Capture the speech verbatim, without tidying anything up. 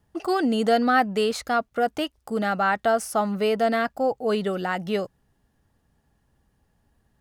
उनको निधनमा देशका प्रत्येक कुनाबाट संवेदनाको ओइरो लाग्यो।